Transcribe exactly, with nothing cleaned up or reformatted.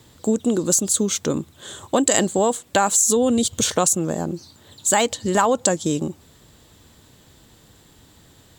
guten Gewissen zustimmen. Und der Entwurf darf so nicht beschlossen werden. Seid laut dagegen.